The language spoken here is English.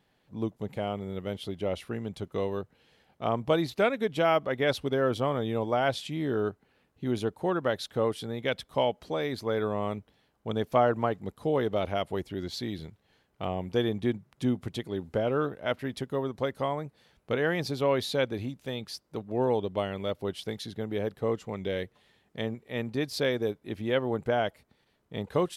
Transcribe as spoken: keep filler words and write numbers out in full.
Luke McCown, and then eventually Josh Freeman took over. Um, but he's done a good job, I guess, with Arizona. You know, last year he was their quarterbacks coach, and then he got to call plays later on when they fired Mike McCoy about halfway through the season. Um, they didn't do, do particularly better after he took over the play calling, but Arians has always said that he thinks the world of Byron Leftwich, thinks he's going to be a head coach one day, and and did say that if he ever went back and coached